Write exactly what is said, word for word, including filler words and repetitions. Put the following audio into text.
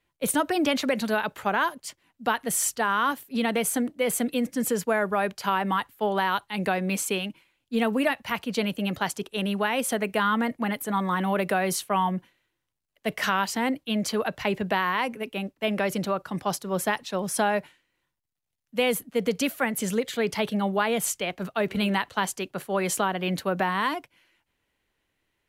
it's not been detrimental to a product, but the staff, you know, there's some there's some instances where a robe tie might fall out and go missing. You know, we don't package anything in plastic anyway, so the garment, when it's an online order, goes from the carton into a paper bag that then goes into a compostable satchel. So there's the, the difference is literally taking away a step of opening that plastic before you slide it into a bag.